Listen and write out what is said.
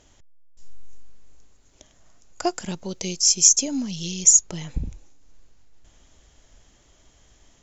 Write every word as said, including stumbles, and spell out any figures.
как работает система есп